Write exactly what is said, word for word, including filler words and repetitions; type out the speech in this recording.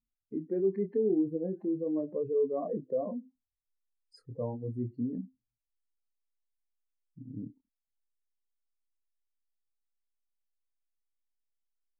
E pelo que tu usa, né? Tu usa mais pra jogar e tal, escutar uma musiquinha. Hum.